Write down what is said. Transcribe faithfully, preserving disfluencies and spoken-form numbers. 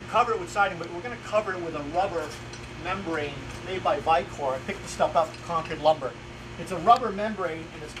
Cover it with siding, but we're going to cover it with a rubber membrane made by Vicor. I picked the stuff up from Concord Lumber. It's a rubber membrane, and it's